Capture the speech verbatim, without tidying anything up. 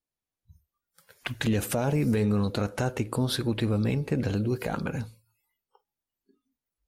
Tutti gli affari vengono trattati consecutivamente dalle due camere.